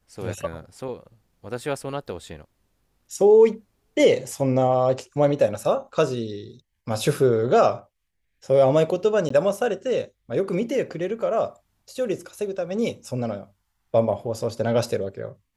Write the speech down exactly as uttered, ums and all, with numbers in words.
そうやけど、そう、私はそうなってほしいの。そう言って、そんな、お前みたいなさ、家事、まあ、主婦が、そういう甘い言葉に騙されて、まあ、よく見てくれるから、視聴率稼ぐために、そんなのバンバン放送して流してるわけよ。